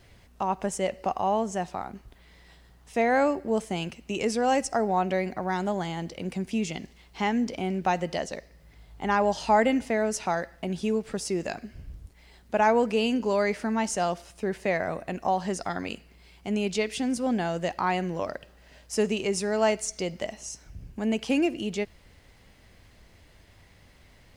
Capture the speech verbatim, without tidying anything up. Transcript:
opposite Baal-zephon. Pharaoh will think the Israelites are wandering around the land in confusion, hemmed in by the desert. And I will harden Pharaoh's heart, and he will pursue them. But I will gain glory for myself through Pharaoh and all his army, and the Egyptians will know that I am Lord. So the Israelites did this. When the king of Egypt